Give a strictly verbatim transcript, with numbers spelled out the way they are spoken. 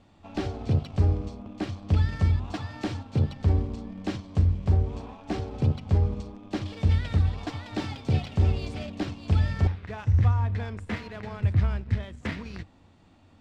Got five M C that want a contest. We